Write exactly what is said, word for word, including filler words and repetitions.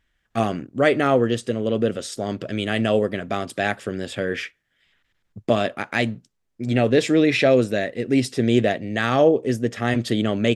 Um, right now we're just in a little bit of a slump. I mean, I know we're going to bounce back from this, Hirsch, but I, I, you know, this really shows that, at least to me, that now is the time to, you know, make